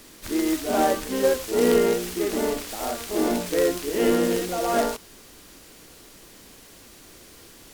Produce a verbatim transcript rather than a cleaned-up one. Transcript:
Vi Sverige tycker vi ska få